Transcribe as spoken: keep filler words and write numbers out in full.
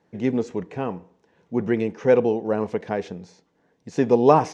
forgiveness would come would bring incredible ramifications. You see, the lust